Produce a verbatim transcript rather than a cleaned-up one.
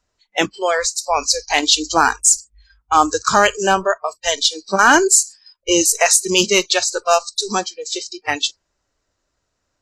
employer-sponsored pension plans. Um, the current number of pension plans is estimated just above two hundred fifty pension